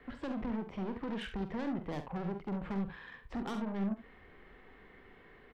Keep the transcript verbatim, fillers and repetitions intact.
Solidarität wurde später mit der Covid-Impfung zum Argument